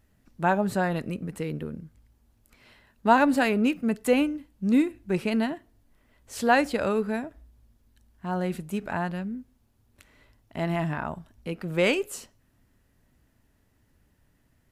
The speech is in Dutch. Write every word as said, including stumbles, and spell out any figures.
Waarom zou je het niet meteen doen? Waarom zou je niet meteen nu beginnen? Sluit je ogen, haal even diep adem en herhaal. Ik weet